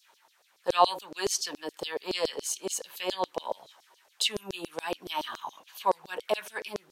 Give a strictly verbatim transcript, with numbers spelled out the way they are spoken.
that all the wisdom that there is is available to me right now for whatever